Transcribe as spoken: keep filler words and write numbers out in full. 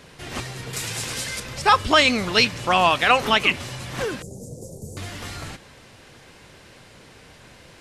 Stop playing Leapfrog. I don't like it.